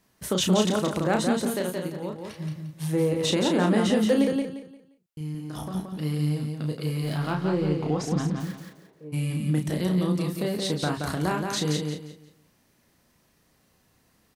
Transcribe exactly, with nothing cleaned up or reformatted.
עשר שמות שכבר פגשנו את עשרת הדיברות, ושאלה למה יש הבדלים. נכון, הרב גרוסמן מתאר מאוד יפה שבהתחלה, כש...